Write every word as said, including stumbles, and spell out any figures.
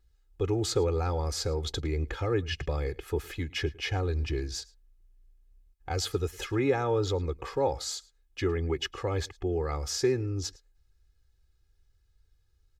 but also allow ourselves to be encouraged by it for future challenges. As for the three hours on the cross, during which Christ bore our sins,